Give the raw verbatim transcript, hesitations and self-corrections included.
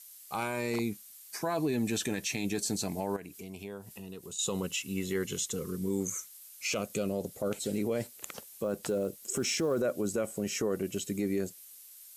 I probably am just going to change it since I'm already in here, and it was so much easier just to remove, shotgun all the parts anyway. But uh, for sure, that was definitely shorter, just to give you